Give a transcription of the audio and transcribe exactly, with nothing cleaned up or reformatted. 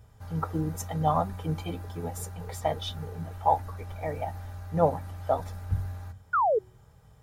Includes a non-contiguous extension in the Fall Creek area north of Felton.